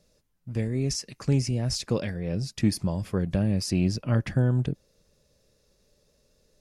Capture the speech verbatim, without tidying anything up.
Various ecclesiastical areas, too small for a diocese, are termed